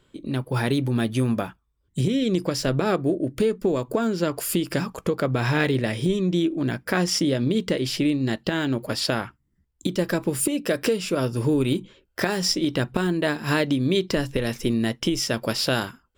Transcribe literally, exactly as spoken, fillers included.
na kuharibu majumba. Hii ni kwa sababu upepo wa kwanza kufika kutoka bahari la Hindi una kasi ya mita ishirini na tano kwa saa. Itakapofika kesho adhuhuri, kasi itapanda hadi mita thelathini na tisa kwa saa.